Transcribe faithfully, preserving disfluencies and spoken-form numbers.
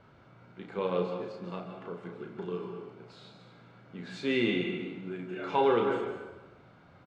because it's not perfectly blue. It's, you see the, the color of the